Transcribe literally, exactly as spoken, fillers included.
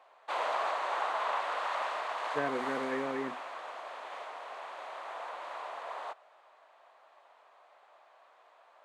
Claro, claro, ahí va bien.